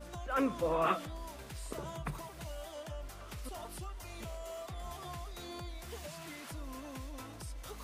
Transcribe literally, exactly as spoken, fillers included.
Done for.